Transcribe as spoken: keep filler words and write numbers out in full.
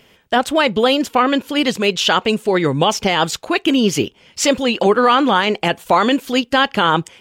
That's why Blaine's Farm and Fleet has made shopping for your must-haves quick and easy. Simply order online at farm and fleet dot com